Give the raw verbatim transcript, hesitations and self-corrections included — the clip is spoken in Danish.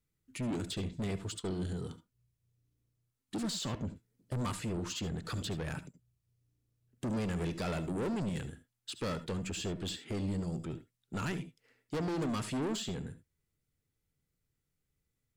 dyr til nabostridigheder. Det var sådan, at mafiosierne kom til verden. Du mener vel Gallaluominierne? Spørger Don Giuseppes helgenonkel. Nej, jeg mener mafiosierne.